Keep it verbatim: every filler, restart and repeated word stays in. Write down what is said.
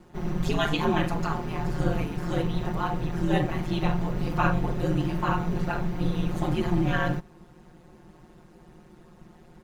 ที่ว่าที่ทำงานเก่าๆเนี่ยเคยเคยมีแบบว่ามีเพื่อนไหมที่แบบบ่นให้ฟังบ่นเรื่องนี้ให้ฟังหรือแบบมีคนที่ทำงาน